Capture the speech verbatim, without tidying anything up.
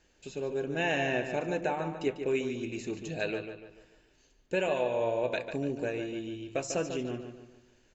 Solo per me farne tanti e poi li surgelo. Però, vabbè, comunque i passaggi non...